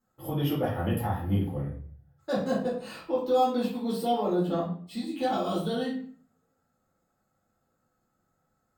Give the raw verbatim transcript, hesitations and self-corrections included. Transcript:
خودش رو به همه تحمیل کنه. خب تو هم بهش بگو سوالا جان، چیزی که عوض داره